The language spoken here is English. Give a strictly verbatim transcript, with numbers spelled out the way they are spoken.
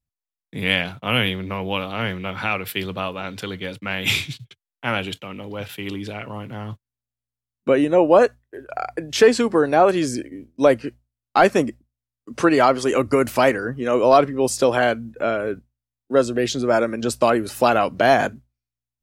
Yeah, I don't even know what I don't even know how to feel about that until it gets made. And I just don't know where Feely's at right now. But you know what? Chase Hooper, now that he's, like, I think pretty obviously a good fighter. You know, a lot of people still had uh, reservations about him and just thought he was flat out bad.